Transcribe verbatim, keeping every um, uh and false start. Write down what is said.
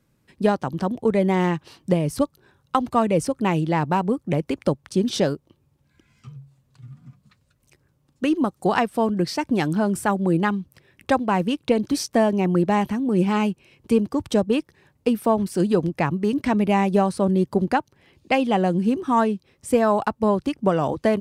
Do Tổng thống Ukraine đề xuất, ông coi đề xuất này là ba bước để tiếp tục chiến sự. Bí mật của iPhone được xác nhận hơn sau mười năm. Trong bài viết trên Twitter ngày mười ba tháng mười hai, Tim Cook cho biết iPhone sử dụng cảm biến camera do Sony cung cấp. Đây là lần hiếm hoi xê e ô Apple tiết lộ tên